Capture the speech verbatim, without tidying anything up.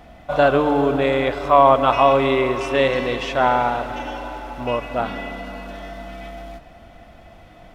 درون خانه های ذهن شهر مردم.